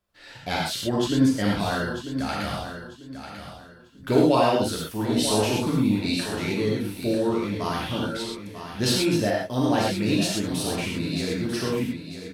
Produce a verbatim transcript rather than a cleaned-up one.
at sportsmans empire dot com. Go Wild is a free social community created for and by hunters. This means that unlike mainstream social media, your trophy